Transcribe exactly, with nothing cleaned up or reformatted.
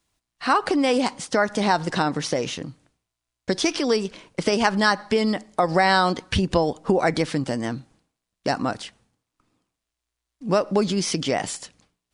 how can they start to have the conversation? Particularly if they have not been around people who are different than them that much. What would you suggest?